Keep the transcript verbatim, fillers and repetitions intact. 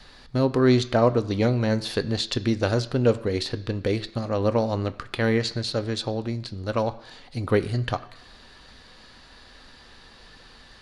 Milbury's doubt of the young man's fitness to be the husband of Grace had been based not a little on the precariousness of his holdings and little in Great Hintock.